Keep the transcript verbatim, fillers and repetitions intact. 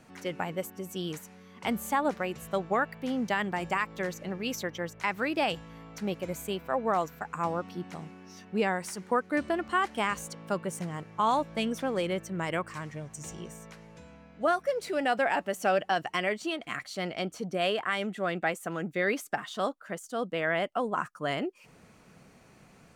affected by this disease and celebrates the work being done by doctors and researchers every day to make it a safer world for our people. We are a support group and a podcast focusing on all things related to mitochondrial disease. Welcome to another episode of Energy in Action, and today I am joined by someone very special, Crystal Barrett O'Loughlin.